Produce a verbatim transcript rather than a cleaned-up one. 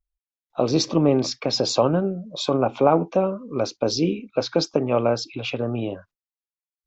Els instruments que se sonen són la flauta, l'espasí, les castanyoles i la xeremia.